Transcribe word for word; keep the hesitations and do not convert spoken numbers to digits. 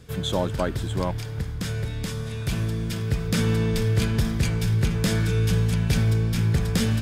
different size baits as well.